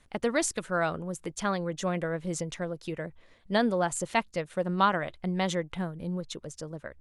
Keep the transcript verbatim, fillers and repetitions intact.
At the risk of her own was the telling rejoinder of his interlocutor, nonetheless effective for the moderate and measured tone in which it was delivered.